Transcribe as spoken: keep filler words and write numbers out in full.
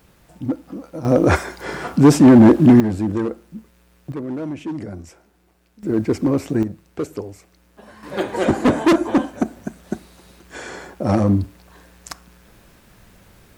Uh, this year, New Year's Eve, there were, there were no machine guns. They were just mostly pistols. um,